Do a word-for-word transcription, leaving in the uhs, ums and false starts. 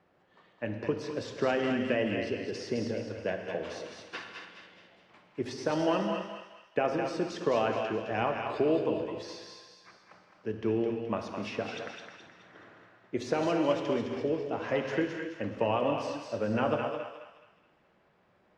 and puts Australian values at the centre of that policy. If someone doesn't subscribe to our core beliefs, the door must be shut. If someone wants to import the hatred and violence of another